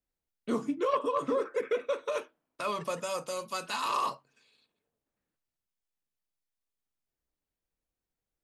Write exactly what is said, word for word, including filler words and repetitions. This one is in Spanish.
¡Uy, no! Estamos empatados, estamos empatados.